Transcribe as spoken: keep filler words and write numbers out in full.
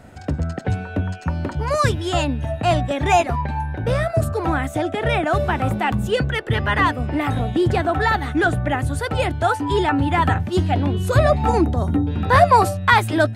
Muy bien, el guerrero. Veamos cómo hace el guerrero para estar siempre preparado. La rodilla doblada, los brazos abiertos y la mirada fija en un solo punto. ¡Vamos, hazlo!